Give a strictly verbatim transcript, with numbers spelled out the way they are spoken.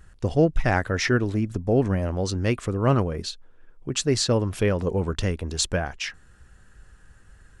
The whole pack are sure to leave the bolder animals and make for the runaways, which they seldom fail to overtake and dispatch.